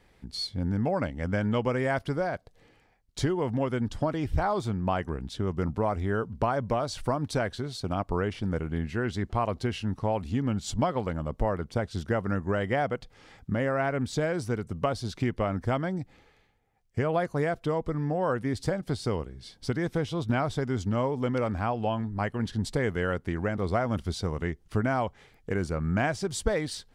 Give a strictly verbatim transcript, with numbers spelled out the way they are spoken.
in the morning, and then nobody after that. Two of more than twenty thousand migrants who have been brought here by bus from Texas, an operation that a New Jersey politician called human smuggling on the part of Texas Governor Greg Abbott. Mayor Adams says that if the buses keep on coming, he'll likely have to open more of these tent facilities. City officials now say there's no limit on how long migrants can stay there at the Randall's Island facility. For now, it is a massive space